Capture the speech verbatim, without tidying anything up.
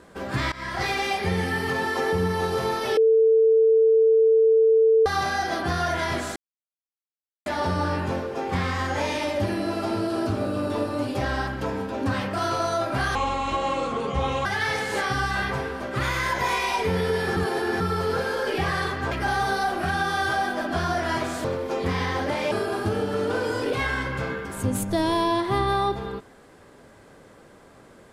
Sister, help.